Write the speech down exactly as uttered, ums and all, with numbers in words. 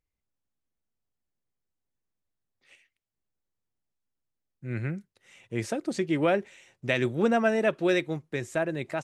Ujú. Exacto, así que igual de alguna manera puede compensar en el caso